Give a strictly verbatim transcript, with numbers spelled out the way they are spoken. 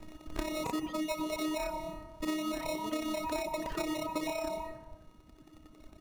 สมิงพยายามไหมมันกลายเป็นข่าวใหญ่ไปแล้ว